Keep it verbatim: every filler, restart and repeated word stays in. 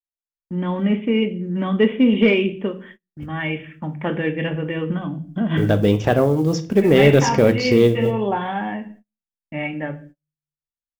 Não nesse, não desse jeito, mas computador, graças a Deus, não. Ainda bem que era um dos primeiros que eu tive. Celular, é, ainda